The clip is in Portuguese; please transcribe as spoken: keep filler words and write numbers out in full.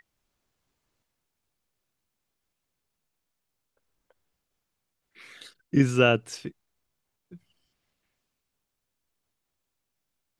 Exato.